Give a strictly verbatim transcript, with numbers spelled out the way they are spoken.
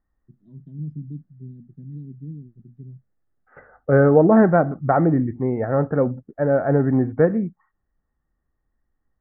او بتعملها في البيت ب- بتعملها بالجريل ولا بتجيبها؟ أه والله ب- بعمل الاثنين. يعني انت لو انا انا بالنسبه لي